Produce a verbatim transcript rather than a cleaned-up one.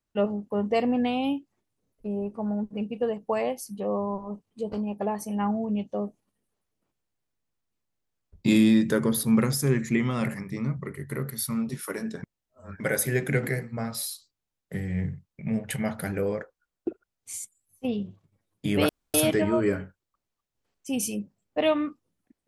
Lo, cuando terminé, eh, como un tiempito después, yo, yo tenía clase en la uni y todo. ¿Y te acostumbraste al clima de Argentina? Porque creo que son diferentes. En Brasil creo que es más, eh, mucho más calor Sí, y bastante pero lluvia. sí, sí, pero